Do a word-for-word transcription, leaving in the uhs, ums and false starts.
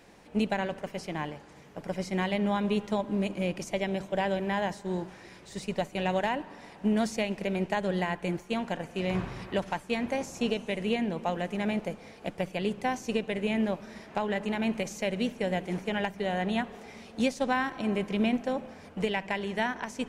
ni para los profesionales. Los profesionales no han visto eh, que se haya mejorado en nada su, su situación laboral, no se ha incrementado la atención que reciben los pacientes, sigue perdiendo paulatinamente especialistas, sigue perdiendo paulatinamente servicios de atención a la ciudadanía y eso va en detrimento de la calidad asistencial